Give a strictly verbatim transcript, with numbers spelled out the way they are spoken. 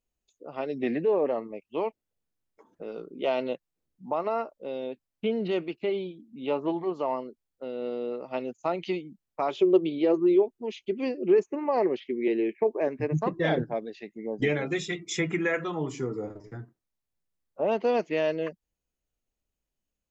Hani dili de öğrenmek zor. Ee, yani bana e, Çince bir şey yazıldığı zaman e, hani sanki karşımda bir yazı yokmuş gibi resim varmış gibi geliyor. Çok enteresan bir Evet. alfabe şekli gerçekten. Genelde şek- şekillerden oluşuyor zaten. Evet evet yani